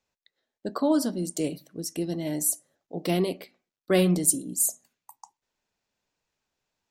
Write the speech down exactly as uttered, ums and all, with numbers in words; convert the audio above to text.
The cause of his death was given as organic brain disease.